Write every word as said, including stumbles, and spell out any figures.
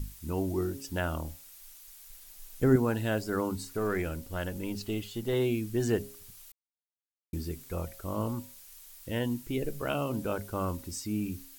No words now. Everyone has their own story on Planet Mainstage today. Visit music dot com and pieta brown dot com to see